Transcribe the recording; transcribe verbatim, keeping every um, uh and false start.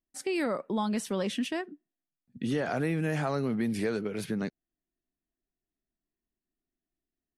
ask you your longest relationship? Yeah, I don't even know how long we've been together, but it's been like